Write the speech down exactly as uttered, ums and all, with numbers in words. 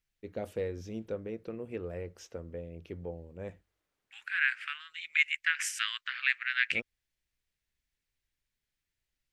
E cafezinho também, tô no relax também, que bom, né? Pô, cara, falando em meditação, eu tava lembrando aqui